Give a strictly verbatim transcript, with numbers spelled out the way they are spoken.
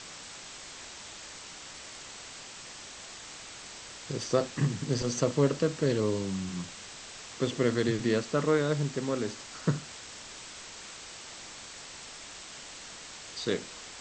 Está, eso está fuerte, pero pues preferiría estar rodeado de gente molesta. Sí.